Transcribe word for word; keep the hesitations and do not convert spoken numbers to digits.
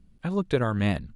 I looked at our men.